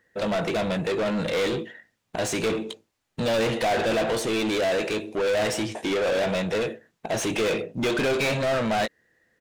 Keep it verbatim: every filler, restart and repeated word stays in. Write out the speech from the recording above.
automáticamente con él, así que no descarto la posibilidad de que pueda existir, obviamente, así que yo creo que es normal